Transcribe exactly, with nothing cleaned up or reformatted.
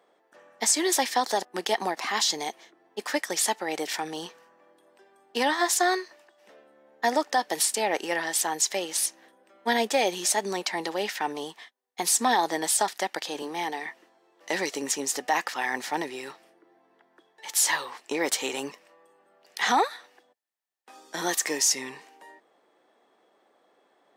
As soon as I felt that I would get more passionate, he quickly separated from me. "Iroha-san?" I looked up and stared at Iroha-san's face. When I did, he suddenly turned away from me and smiled in a self-deprecating manner. "Everything seems to backfire in front of you. It's so irritating." "Huh?" "Let's go soon."